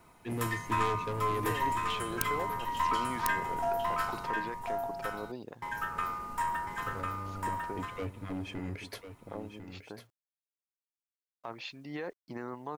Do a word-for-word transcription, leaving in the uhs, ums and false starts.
Senin acısıyla yaşamaya başladık. Şöyle bir şey var mı? Senin yüzünden öyle. Bak kurtaracakken kurtarmadın ya. Sıkıntı. Hiç belki anlaşılmamıştı. Anlaşılmamıştı. Abi şimdi ya inanılmaz